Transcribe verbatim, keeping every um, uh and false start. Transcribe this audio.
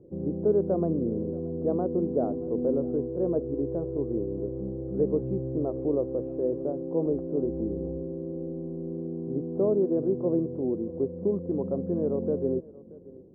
Vittorio Tamagnini, chiamato il Gatto per la sua estrema agilità sul ring, precocissima fu la sua ascesa come il suo declino. Vittorie di Enrico Venturi, quest'ultimo campione europeo delle